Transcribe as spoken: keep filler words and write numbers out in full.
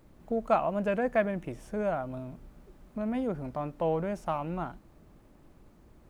กูกะว่ามันจะได้กลายเป็นผีเสื้อมึงมันไม่อยู่ถึงตอนโตด้วยซ้ำอ่ะ